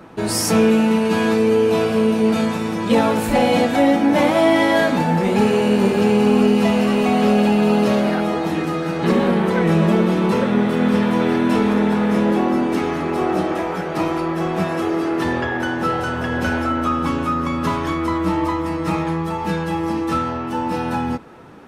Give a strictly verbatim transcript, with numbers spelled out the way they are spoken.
Your favorite memory.